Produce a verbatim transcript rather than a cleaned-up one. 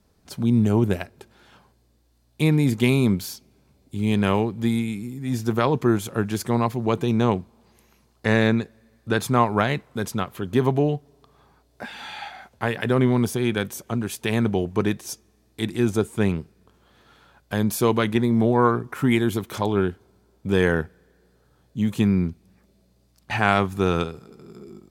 So we know that. In these games, you know, the these developers are just going off of what they know. And that's not right. That's not forgivable. I, I don't even want to say that's understandable, but it's it is a thing. And so by getting more creators of color there, you can have the